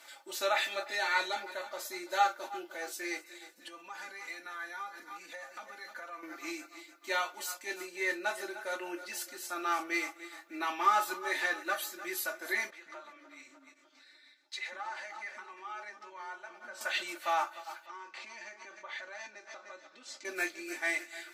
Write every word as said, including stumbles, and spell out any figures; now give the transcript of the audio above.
उस रहमत आलम का कसीदा कहूँ कैसे, जो महर इनायात भी है अब्र करम भी, क्या उसके लिए नजर करूँ जिसकी सना में नमाज में है लफ्ज भी सतरे भी कलम भी। चेहरा है कि अनवार दो आलम का सहीफा, आंखें है कि बहरैन तक़द्दुस के नगी हैं,